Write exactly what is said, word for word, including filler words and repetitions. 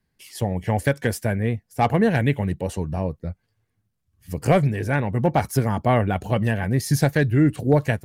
qui, sont, qui ont fait que cette année, c'est la première année qu'on n'est pas sold out. Là. Revenez-en, on ne peut pas partir en peur la première année. Si ça fait deux, trois, quatre